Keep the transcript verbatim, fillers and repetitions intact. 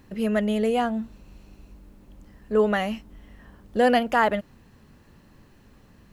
แต่เพียงวันนี้หรือยังรู้ไหมเรื่องนั้นกลายเป็น